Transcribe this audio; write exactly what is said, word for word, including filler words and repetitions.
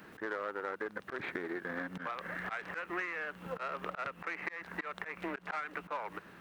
you know, that I didn't appreciate it. And well, I certainly uh, uh, appreciate your taking the time to call me.